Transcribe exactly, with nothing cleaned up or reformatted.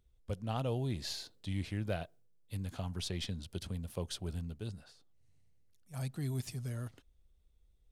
But not always do you hear that in the conversations between the folks within the business. Yeah, I agree with you there.